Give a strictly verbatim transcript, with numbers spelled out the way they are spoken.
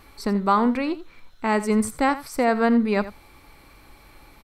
boundary, as in step seven we have